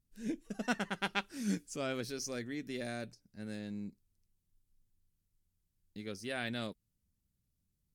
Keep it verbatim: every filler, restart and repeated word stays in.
So I was just like, read the ad, and then he goes, yeah, I know.